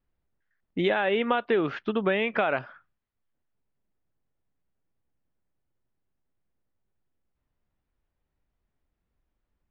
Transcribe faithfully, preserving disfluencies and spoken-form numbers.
E aí, Matheus, tudo bem, cara?